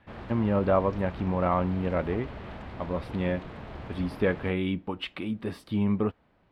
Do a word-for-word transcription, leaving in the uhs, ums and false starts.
Měl dávat nějaký morální rady a vlastně říct, jak hej, počkejte s tím,